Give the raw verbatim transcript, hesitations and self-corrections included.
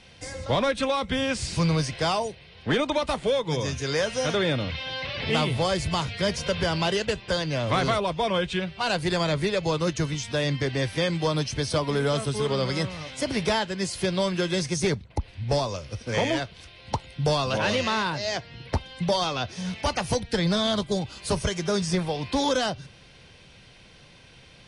Boa noite, Lopes. Fundo musical. O hino do Botafogo. Com gentileza. Cadê o hino? Na Ih. voz marcante também, a Maria Bethânia. Vai, vai, Lopes, boa noite. Maravilha, maravilha, boa noite, ouvinte da M P B F M, boa noite, pessoal glorioso, torcedor botafoguense. Sempre ligada nesse fenômeno de audiência que esse bola. Como? É, bola. bola. Animado. É, bola. Botafogo treinando com sofreguidão e desenvoltura.